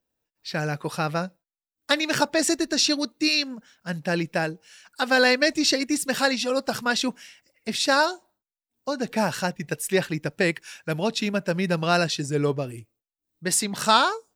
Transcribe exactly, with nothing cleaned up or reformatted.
שאלה כוכבה. אני מחפשת את השירותים, ענתה ליטל. אבל האמת היא שהייתי שמחה לשאול אותך משהו. אפשר? עוד דקה אחת היא תצליח להתאפק, למרות שאמא תמיד אמרה לה שזה לא בריא. בשמחה?